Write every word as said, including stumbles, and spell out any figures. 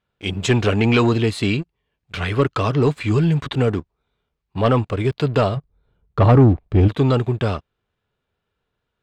Engine రన్నింగ్లో వదిలేసి driver కారులో ఫ్యూయల్ నింపుతున్నాడు. మనం పరిగెత్తొద్దా? కారు పేలుతుందనుకుంటా.